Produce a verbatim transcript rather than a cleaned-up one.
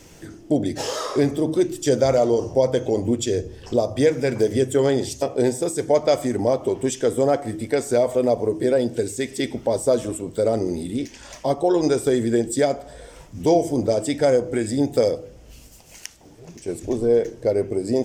public, întrucât cedarea lor poate conduce la pierderi de vieți omenești. Însă se poate afirma totuși că zona critică se află în apropierea intersecției cu pasajul subteran Unirii, acolo unde s-au evidențiat două fundații care prezintă, ce scuze, care prezintă